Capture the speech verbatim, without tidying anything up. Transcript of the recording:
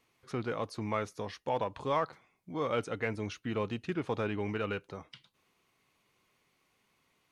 wechselte er zu Meister Sparta Prag, wo er als Ergänzungsspieler die Titelverteidigung miterlebte.